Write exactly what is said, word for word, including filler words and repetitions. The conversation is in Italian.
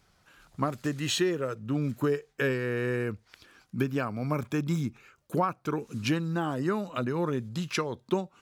Martedì sera, dunque, eh, vediamo, martedì quattro gennaio alle ore diciotto